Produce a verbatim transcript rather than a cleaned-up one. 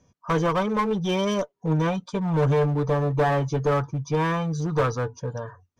حاج آقای ما میگه اونایی که مهم بودن و درجه دار تو جنگ زود آزاد شدن.